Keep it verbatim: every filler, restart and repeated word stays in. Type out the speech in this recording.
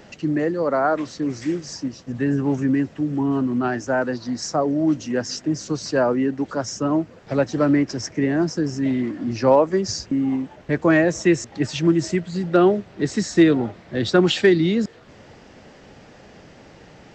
que melhoraram seus índices de desenvolvimento humano nas áreas de saúde, assistência social e educação relativamente às crianças e, e jovens, e reconhece esse, esses municípios e dão esse selo. Estamos felizes.